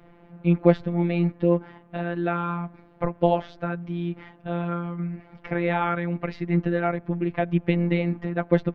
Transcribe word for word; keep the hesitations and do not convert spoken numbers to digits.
In questo momento eh, la proposta di eh, creare un Presidente della Repubblica dipendente da questo